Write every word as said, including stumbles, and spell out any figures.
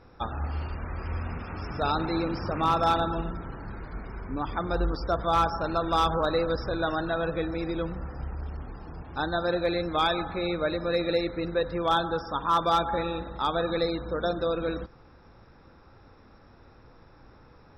சாந்தியும் சமாதானமும் முஹம்மது முஸ்தபா ஸல்லல்லாஹு அலைஹி வஸல்லம் அன்னவர்கள் மீதிலும் அன்னவர்களின் வாழ்க்கை வழிமுறைகளை பின்பற்றி வாழ்ந்த சஹாபாக்கள் அவர்களை தொடர்ந்தவர்கள்